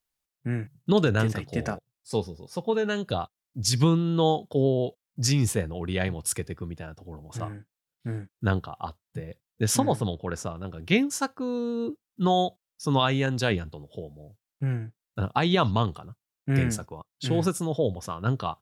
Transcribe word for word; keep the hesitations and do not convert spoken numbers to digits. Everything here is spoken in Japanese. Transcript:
うん、のでなんかこうそうそうそうそこでなんか自分のこう人生の折り合いもつけていくみたいなところもさ、うんうん、なんかあってでそもそもこれさ、うん、なんか原作のそのアイアンジャイアントの方も、うん、アイアンマンかな原作は、うん、小説の方もさなんか